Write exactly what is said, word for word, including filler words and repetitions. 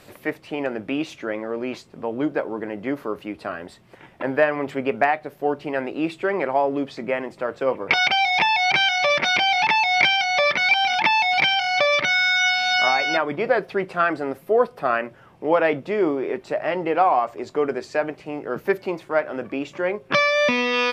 fifteen on the B string, or at least the loop that we're going to do for a few times. And then once we get back to fourteen on the E string, it all loops again and starts over. Alright, now we do that three times. On the fourth time, what I do to end it off is go to the seventeenth or fifteenth fret on the B string,